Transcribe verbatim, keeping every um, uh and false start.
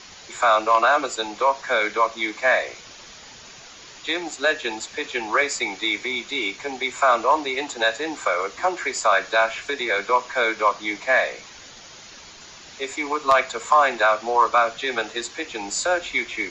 Found on amazon dot co dot U K. Jim's Legends Pigeon Racing D V D can be found on the internet info at countryside dash video dot co dot U K. If you would like to find out more about Jim and his pigeons, search YouTube.